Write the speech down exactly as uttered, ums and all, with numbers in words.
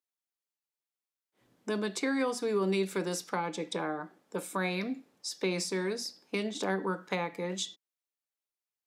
The materials we will need for this project are the frame, spacers, hinged artwork package,